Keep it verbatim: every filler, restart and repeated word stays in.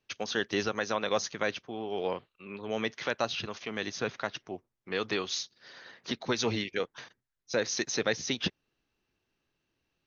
com certeza, mas é um negócio que vai, tipo, no momento que vai estar assistindo o filme ali, você vai ficar, tipo, meu Deus, que coisa horrível. Você você- você vai se sentir